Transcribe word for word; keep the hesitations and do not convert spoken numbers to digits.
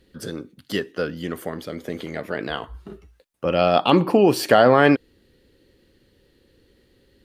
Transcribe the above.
and get the uniforms I'm thinking of right now. But uh, I'm cool with Skyline.